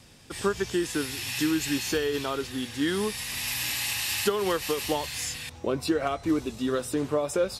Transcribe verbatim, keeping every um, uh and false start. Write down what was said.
The perfect case of do as we say, not as we do. Don't wear flip-flops. Once you're happy with the de-rusting process,